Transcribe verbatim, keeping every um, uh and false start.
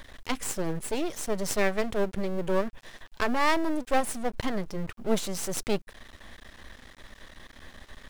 "Excellency," said a servant, opening the door, "a man in the dress of a penitent wishes to speak